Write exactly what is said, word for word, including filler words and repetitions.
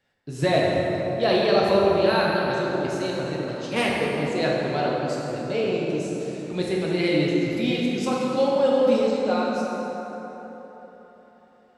Zero. E aí ela falou para mim, ah, não, mas eu comecei a fazer uma dieta, eu comecei a tomar alguns suplementos, comecei a fazer exercício físico, só que como eu não vi resultados,